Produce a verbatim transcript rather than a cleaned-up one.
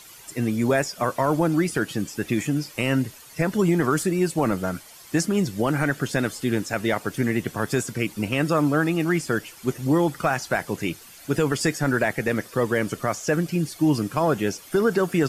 in the U S are R one research institutions, and Temple University is one of them. This means one hundred percent of students have the opportunity to participate in hands-on learning and research with world-class faculty. With over six hundred academic programs across seventeen schools and colleges, Philadelphia's